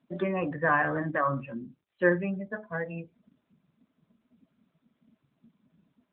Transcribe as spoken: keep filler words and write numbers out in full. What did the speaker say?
in exile in Belgium, serving as a party's